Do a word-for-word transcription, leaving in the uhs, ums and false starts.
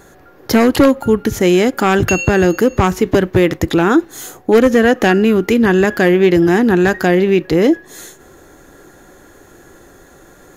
சௌசௌ கூட்டு செய்ய கால் கப் அளவுக்கு பாசிப்பருப்பு எடுத்துக்கலாம். ஒரு தடவை தண்ணி ஊற்றி நல்லா கழுவிடுங்க. நல்லா கழுவிட்டு